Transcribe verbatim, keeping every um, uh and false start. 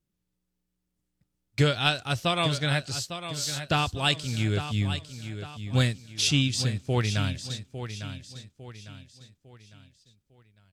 Good. I, I thought I was going to have to stop stop liking you if you went Chiefs and forty-niners.